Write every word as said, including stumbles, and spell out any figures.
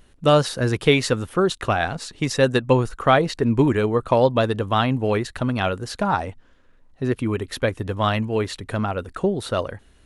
Thus, as a case of the first class, he said that both Christ and Buddha were called by the divine voice coming out of the sky, as if you would expect the divine voice to come out of the coal cellar.